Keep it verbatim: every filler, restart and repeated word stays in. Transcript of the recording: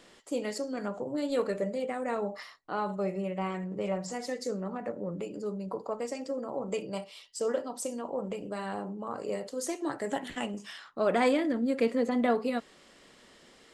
Thì nói chung là nó cũng hơi nhiều cái vấn đề đau đầu, ờ, bởi vì là để làm sao cho trường nó hoạt động ổn định, rồi mình cũng có cái doanh thu nó ổn định này, số lượng học sinh nó ổn định và mọi, ờ, thu xếp mọi cái vận hành ở đây á, giống như cái thời gian đầu khi mà